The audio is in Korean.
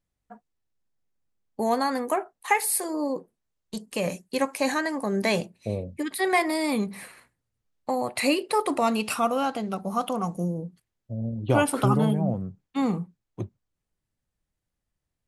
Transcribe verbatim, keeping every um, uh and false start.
원하는 걸 할 수 있게 이렇게 하는 건데 어, 요즘에는 어, 데이터도 많이 다뤄야 된다고 하더라고. 어, 야, 그래서 나는, 그러면 응,